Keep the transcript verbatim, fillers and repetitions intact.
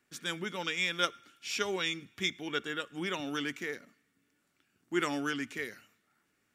then we're going to end up showing people that they don't, we don't really care. We don't really care.